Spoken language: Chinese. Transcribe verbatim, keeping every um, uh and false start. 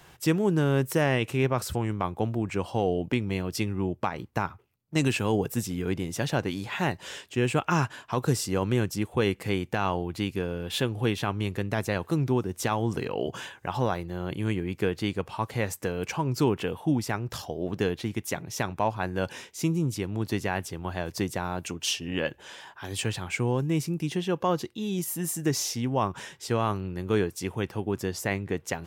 节目呢在 K K B O X 风云榜公布之后并没有进入百大，那个时候我自己有一点小小的遗憾，觉得说啊好可惜哦，没有机会可以到这个盛会上面跟大家有更多的交流。然后来呢，因为有一个这个 podcast 的创作者互相投的这个奖项，包含了新晋节目、最佳节目还有最佳主持人，还是想说内心的确是有抱着一丝丝的希望，希望能够有机会透过这三个奖